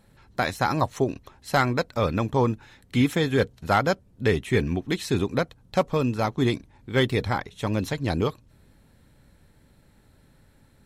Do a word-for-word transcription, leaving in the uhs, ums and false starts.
tại xã Ngọc Phụng sang đất ở nông thôn, ký phê duyệt giá đất để chuyển mục đích sử dụng đất thấp hơn giá quy định, gây thiệt hại cho ngân sách nhà nước.